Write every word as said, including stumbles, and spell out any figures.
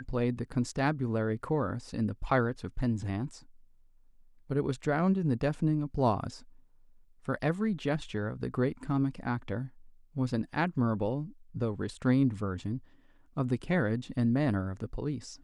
played the constabulary chorus in The Pirates of Penzance, but it was drowned in the deafening applause, for every gesture of the great comic actor was an admirable, though restrained version, of the carriage and manner of the police.